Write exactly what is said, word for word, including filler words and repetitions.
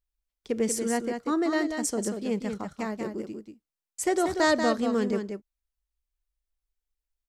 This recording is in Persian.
که به صورت کاملا تصادفی انتخاب کرده بودی. سه دختر باقی مانده بود.